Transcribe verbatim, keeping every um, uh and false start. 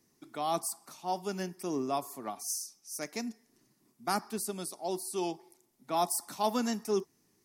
God's covenantal love for us. Second, baptism is also God's covenantal